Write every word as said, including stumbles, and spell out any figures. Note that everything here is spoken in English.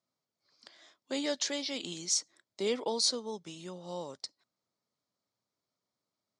Where your treasure is, there also will be your heart.